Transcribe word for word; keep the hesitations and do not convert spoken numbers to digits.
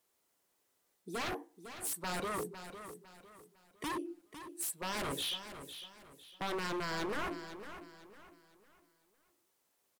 Я сварю. Ты сваришь. Она, она, она.